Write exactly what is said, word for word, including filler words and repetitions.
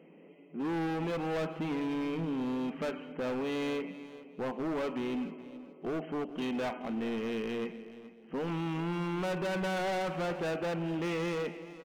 ذو مرة فاستوي وهو بالأفق الأعلى ثم دنا فتدلي